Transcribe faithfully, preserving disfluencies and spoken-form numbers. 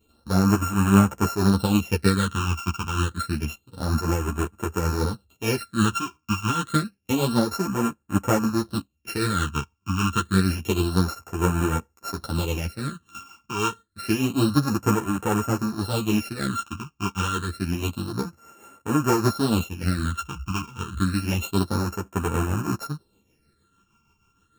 Ben de bizim dünya kupaslarında falan tekerlerken işte kadar yapmışıydım. Amcalar gibi tekerlere. Eğer maçı izlerken ona zaten bana bir kabiliyeti şey verdi. Bizim teknoloji televizyon kullanılıyor. İşte kameralar falan. Şeyin uydu gibi televizyonun uzay gelişilermiş gibi. Herhalde şeyin yönetiminde. Onu gölgesi olması her maçta. Bilgi maçları falan çok tabi öğrendiği için.